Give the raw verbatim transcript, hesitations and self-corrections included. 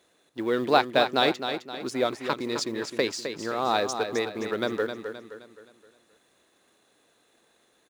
You were in black that night. It was the unhappiness in your face and your eyes that made me remember.